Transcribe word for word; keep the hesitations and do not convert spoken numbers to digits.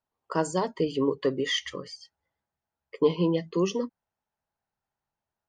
Казати йому тобі щось? Княгиня тужно